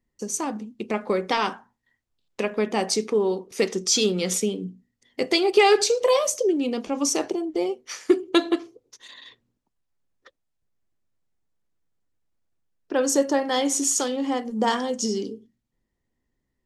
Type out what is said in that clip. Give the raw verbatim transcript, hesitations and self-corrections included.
Você sabe? E pra cortar? Pra cortar tipo fettuccine, assim. Eu tenho aqui, eu te empresto, menina, pra você aprender. Pra você tornar esse sonho realidade.